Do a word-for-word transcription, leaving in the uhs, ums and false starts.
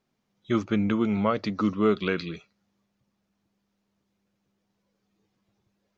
You've been doing mighty good work lately.